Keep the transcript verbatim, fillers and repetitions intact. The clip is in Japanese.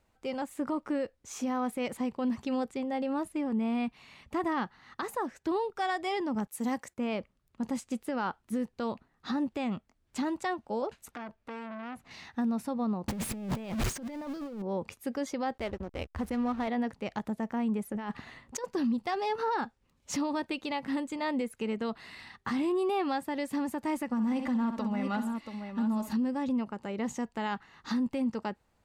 っていうのはすごく幸せ、最高な気持ちになりますよね。ただ朝布団から出るのが辛くて、私実はずっと斑点ちゃんちゃんこを使っています。あの祖母のお手製で袖の部分をきつく縛っているので風も入らなくて暖かいんですが、ちょっと見た目は昭和的な感じなんですけれど、あれにね勝る寒さ対策はないかなと思います。あの寒がりの方いらっしゃったら斑点とか